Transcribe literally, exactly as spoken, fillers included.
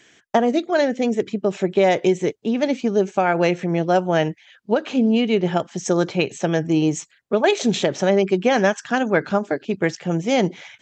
And I think one of the things that people forget is that even if you live far away from your loved one, what can you do to help facilitate some of these relationships? And I think, again, that's kind of where Comfort Keepers comes in.